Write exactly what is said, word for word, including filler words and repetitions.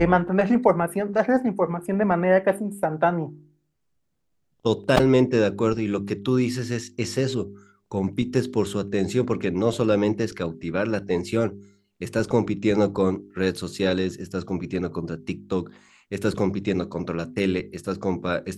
eh, mantener la información, darles la información de manera casi instantánea. Totalmente de acuerdo, y lo que tú dices es, es eso, compites por su atención, porque no solamente es cautivar la atención, estás compitiendo con redes sociales, estás compitiendo contra TikTok, estás compitiendo contra la tele, estás, compa-